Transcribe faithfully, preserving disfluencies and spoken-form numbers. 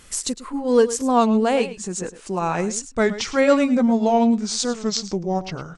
to cool its long legs as it flies by trailing them along the surface of the water.